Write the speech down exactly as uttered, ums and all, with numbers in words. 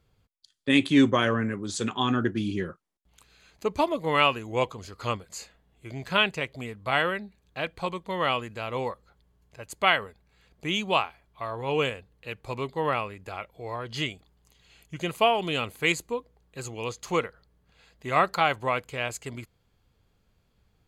Thank you, Byron. It was an honor to be here. The Public Morality welcomes your comments. You can contact me at byron at public morality dot org. That's Byron, B Y R O N, at public morality dot org. You can follow me on Facebook as well as Twitter. The archive broadcast can be